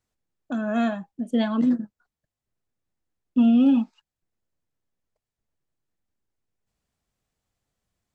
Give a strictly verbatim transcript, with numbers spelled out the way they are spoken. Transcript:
อ่าแสดงว่าไม่อืม